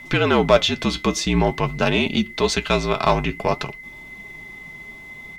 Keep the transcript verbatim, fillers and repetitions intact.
Спиране обаче този път си има оправдание и то се казва Audi Quattro.